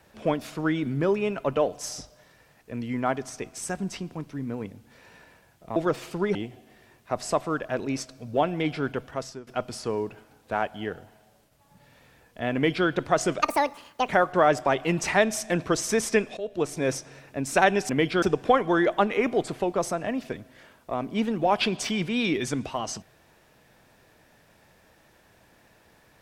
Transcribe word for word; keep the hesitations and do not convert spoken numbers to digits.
point three million adults in the United States, seventeen point three million. Uh, over three have suffered at least one major depressive episode that year. And a major depressive episode characterized by intense and persistent hopelessness and sadness, a major to the point where you're unable to focus on anything. Um, even watching T V is impossible.